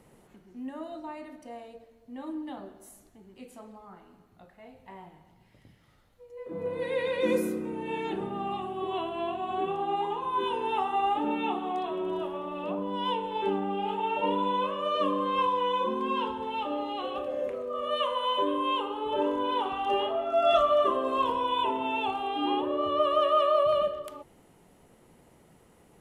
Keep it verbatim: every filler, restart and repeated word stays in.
Mm-hmm. No light of day, no notes. Mm-hmm. It's a line, okay? Add.